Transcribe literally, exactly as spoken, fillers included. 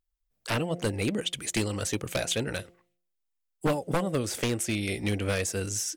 I don't want the neighbors to be stealing my super fast internet. Well, one of those fancy new devices